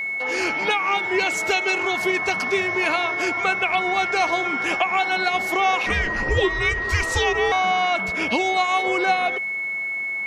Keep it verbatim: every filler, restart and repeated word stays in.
نعم يستمر في تقديمها من عودهم على الأفراح والانتصارات هو أولى.